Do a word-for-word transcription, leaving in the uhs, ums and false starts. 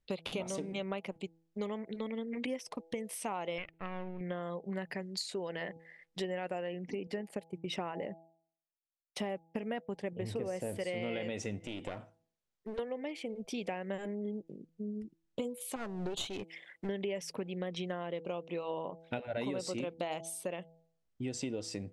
perché Ma non se... mi è mai capitato, non, ho- non- non riesco a pensare a una, una canzone generata dall'intelligenza artificiale. Cioè, per me potrebbe In che solo senso? Non l'hai essere... mai sentita? Non l'ho mai sentita, ma mm, mm, pensandoci non riesco ad immaginare proprio Allora, io come sì, potrebbe essere. io sì l'ho sentita.